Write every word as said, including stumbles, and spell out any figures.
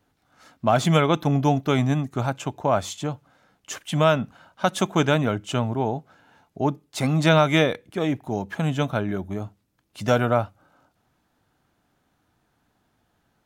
마시멜로가 동동 떠있는 그 핫초코 아시죠? 춥지만 핫초코에 대한 열정으로 옷 쟁쟁하게 껴입고 편의점 가려고요. 기다려라.